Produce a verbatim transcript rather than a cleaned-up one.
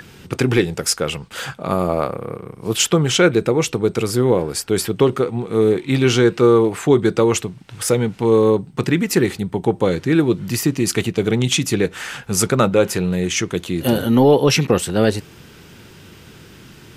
потребления, так скажем. А вот что мешает для того, чтобы это развивалось? То есть вот только или же это фобия того, что сами потребители их не покупают, или вот действительно есть какие-то ограничители законодательные, еще какие-то? Ну, очень просто. Давайте